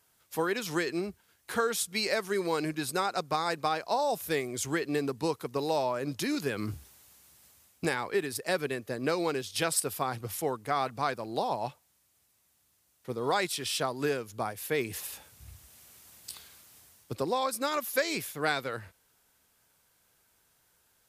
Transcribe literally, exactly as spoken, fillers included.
For it is written, cursed be everyone who does not abide by all things written in the book of the law and do them. Now, it is evident that no one is justified before God by the law, for the righteous shall live by faith. But the law is not of faith, rather.